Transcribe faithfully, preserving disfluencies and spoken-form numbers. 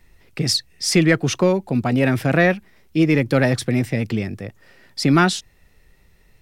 que es Silvia Cuscó, compañera en Ferrer y directora de experiencia de cliente. Sin más,